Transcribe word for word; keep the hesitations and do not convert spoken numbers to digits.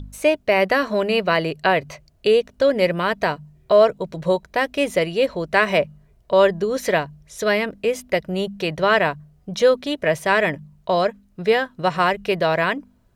से पैदा होने वाले अर्थ, एक तो निर्माता, और उपभोक्ता के ज़रिए होता है, और दूसरा, स्वयं इस तकनीक के द्वारा, जो कि प्रसारण, और व्य वहार के दौरान